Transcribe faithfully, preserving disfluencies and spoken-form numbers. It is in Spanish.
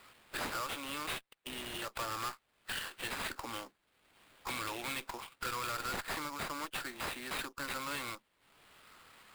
a Estados Unidos y a Panamá. Es así como, como lo único, pero la verdad es que sí me gusta mucho y sí estoy pensando en,